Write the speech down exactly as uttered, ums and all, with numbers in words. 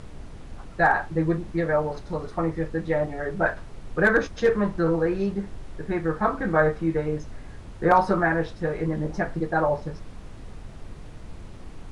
that they wouldn't be available until the twenty-fifth of January. But whatever shipment delayed the Paper Pumpkin by a few days, they also managed to, in an attempt to get that all to